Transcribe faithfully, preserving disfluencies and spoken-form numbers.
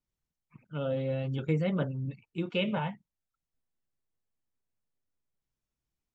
Rồi ờ, nhiều khi thấy mình yếu kém vậy.